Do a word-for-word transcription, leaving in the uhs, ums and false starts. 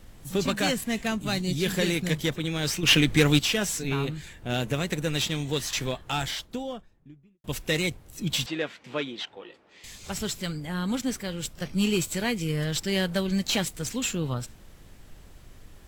Вы Чудесная пока компания. Ехали, чудесная. Как я понимаю, слушали первый час. Да. И э, давай тогда начнем вот с чего. А что любили повторять учителя в твоей школе? Послушайте, а можно я скажу, что так не лезьте ради, что я довольно часто слушаю вас?